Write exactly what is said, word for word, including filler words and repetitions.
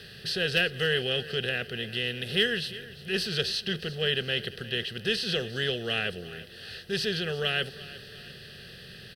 says that very well could happen again. Here's this is a stupid way to make a prediction, but this is a real rivalry. This isn't a rival.